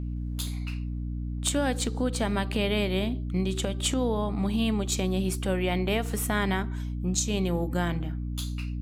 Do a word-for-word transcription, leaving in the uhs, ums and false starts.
Chuo Kikuu cha Makerere ndicho chuo muhimu chenye historia ndefu sana nchini Uganda.